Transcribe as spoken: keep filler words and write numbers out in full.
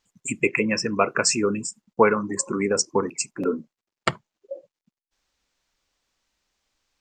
y pequeñas embarcaciones fueron destruidas por el ciclón.